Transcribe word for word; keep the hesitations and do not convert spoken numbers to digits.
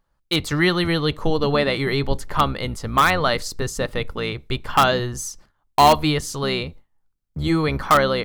it's really, really cool the way that you're able to come into my life specifically, because obviously you and Carly